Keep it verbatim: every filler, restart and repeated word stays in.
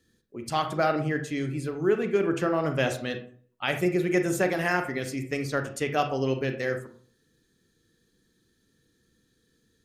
We talked about him here too. He's a really good return on investment. I think as we get to the second half, you're going to see things start to tick up a little bit there for